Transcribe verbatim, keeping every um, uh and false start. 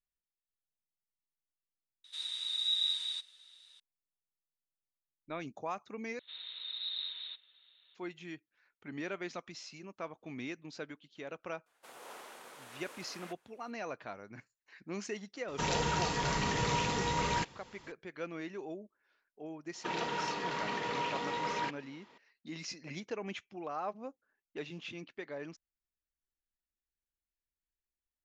Não, em quatro meses foi de primeira vez na piscina, eu estava com medo, não sabia o que que era, pra vi a piscina, vou pular nela, cara, né. Não sei o que que é, eu só ficar pega pegando ele ou ou descendo na piscina, cara. Ele estava na piscina ali, e ele se literalmente pulava, e a gente tinha que pegar ele no